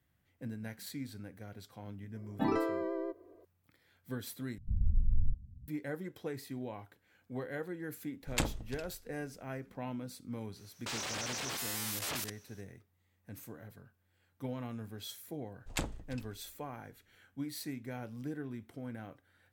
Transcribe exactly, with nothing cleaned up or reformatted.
in the next season that God is calling you to move into. Verse three, every place you walk, wherever your feet touch, just as I promised Moses, because God is the same yesterday, today, and forever. Going on to verse four and verse five, we see God literally point out